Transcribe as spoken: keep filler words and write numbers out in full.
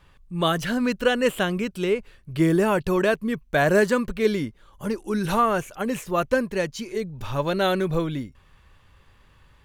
माझ्या मित्राने सांगितले, गेल्या आठवड्यात मी पॅराजंप केली आणि उल्हास आणि स्वातंत्र्याची एक भावना अनुभवली.